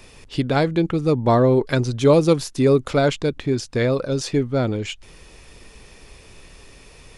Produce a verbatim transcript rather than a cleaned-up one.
He dived into the burrow, and the jaws of steel clashed at his tail as he vanished.